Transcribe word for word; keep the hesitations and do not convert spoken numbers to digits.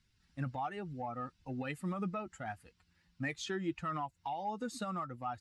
in a body of water away from other boat traffic. Make sure you turn off all other sonar devices